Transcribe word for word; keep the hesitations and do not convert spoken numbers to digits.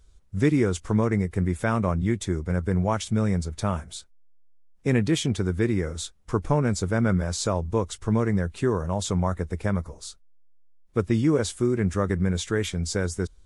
Videos promoting it can be found on YouTube and have been watched millions of times. In addition to the videos, proponents of M M S sell books promoting their cure and also market the chemicals. But the U S Food and Drug Administration says this